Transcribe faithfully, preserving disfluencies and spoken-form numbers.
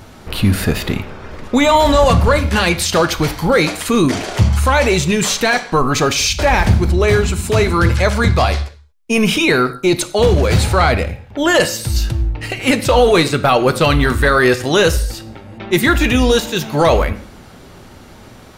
Q fifty. We all know a great night starts with great food. Friday's new Stack Burgers are stacked with layers of flavor in every bite. In here, it's always Friday. Lists. It's always about what's on your various lists. If your to-do list is growing,